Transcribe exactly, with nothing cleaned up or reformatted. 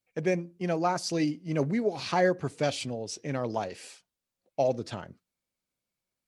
And then, you know, lastly, you know, we will hire professionals in our life all the time.